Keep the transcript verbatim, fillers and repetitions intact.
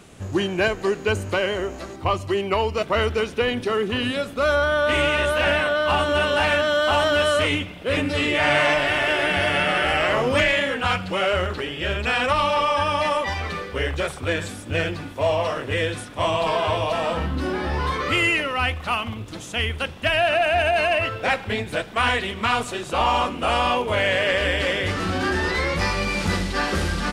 We never despair, cause we know that where there's danger, he is there. He is there, on the land, on the sea, in the air. We're not worrying at all, we're just listening for his call. Here I come to save the day. That means that Mighty Mouse is on the way.